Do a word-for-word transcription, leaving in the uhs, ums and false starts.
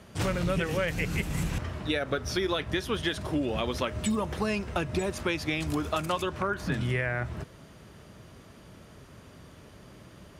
went another way. Yeah, but see, like, this was just cool. I was like, dude, I'm playing a Dead Space game with another person. Yeah.